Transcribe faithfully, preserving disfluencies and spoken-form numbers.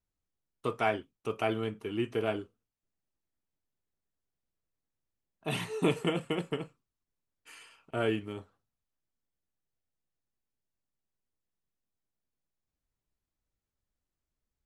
Total, totalmente, literal. Ay, no.